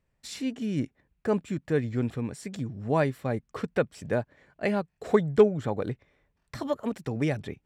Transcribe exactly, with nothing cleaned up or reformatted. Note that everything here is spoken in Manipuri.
ꯁꯤꯒꯤ ꯀꯝꯄ꯭ꯌꯨꯇꯔ ꯌꯣꯟꯐꯝ ꯑꯁꯤꯒꯤ ꯋꯥꯏ-ꯐꯥꯏ ꯈꯨꯇꯞꯁꯤꯗ ꯑꯩꯍꯥꯛ ꯈꯣꯏꯗꯧ ꯁꯥꯎꯒꯠꯂꯤ꯫ ꯊꯕꯛ ꯑꯃꯠꯇ ꯇꯧꯕ ꯌꯥꯗ꯭ꯔꯦ꯫